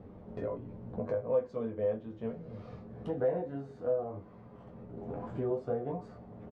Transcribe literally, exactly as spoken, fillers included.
You know, okay. I like some of the advantages, Jimmy. Advantages, um, fuel savings.